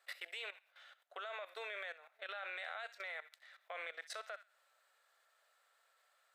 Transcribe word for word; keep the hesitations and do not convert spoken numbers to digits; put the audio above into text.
יחידים, כולם עבדו ממנו, אלא מעט מהם, או המליצות